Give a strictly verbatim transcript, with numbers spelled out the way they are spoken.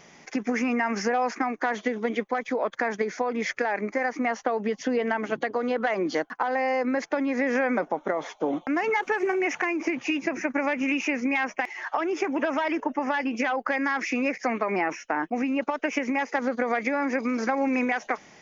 Później nam wzrosną, każdy będzie płacił od każdej folii szklarni. Teraz miasto obiecuje nam, że tego nie będzie, ale my w to nie wierzymy po prostu. No i na pewno mieszkańcy ci, co przeprowadzili się z miasta, oni się budowali, kupowali działkę na wsi, nie chcą do miasta. Mówi, nie po to się z miasta wyprowadziłem, żebym znowu mnie miasto